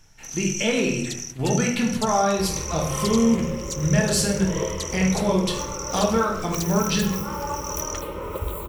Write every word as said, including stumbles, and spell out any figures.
The aid will be comprised of food, medicine, and, quote, other emergent